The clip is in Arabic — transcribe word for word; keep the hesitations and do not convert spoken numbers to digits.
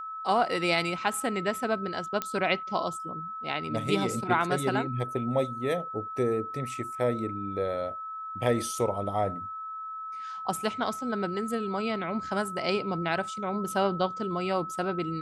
اه يعني حاسة ان ده سبب من اسباب سرعتها اصلا، يعني ما مديها هي انت السرعة تخيلي مثلا. انها في المية وبتمشي في هاي ال بهاي السرعة العالية. اصل احنا اصلا لما بننزل المية نعوم خمس دقايق ما بنعرفش نعوم بسبب ضغط المية وبسبب